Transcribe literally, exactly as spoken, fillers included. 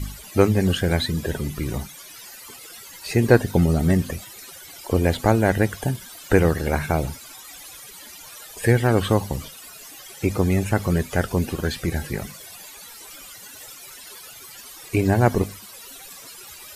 donde no serás interrumpido. Siéntate cómodamente, con la espalda recta pero relajada. Cierra los ojos y comienza a conectar con tu respiración. Inhala,